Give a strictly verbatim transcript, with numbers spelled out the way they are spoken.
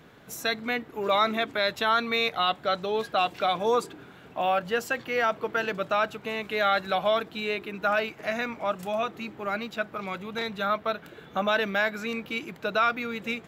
Segment उड़ान है पहचान में, आपका दोस्त आपका होस्ट। और जैसा कि आपको पहले बता चुके हैं कि आज लाहौर की एक इंतहाई अहम और बहुत ही पुरानी छत पर मौजूद हैं, जहां पर हमारे मैगज़ीन की इब्तिदा भी हुई थी।